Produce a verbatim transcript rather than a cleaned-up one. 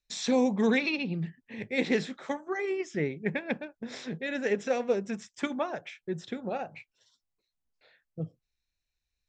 so green. It is crazy. It is it's, it's it's too much. It's too much.